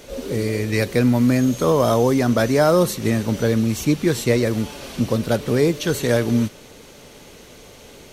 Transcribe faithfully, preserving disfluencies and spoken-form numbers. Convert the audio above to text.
Eh, de aquel momento a hoy han variado, si tiene que comprar el municipio, si hay algún un contrato hecho, si hay algún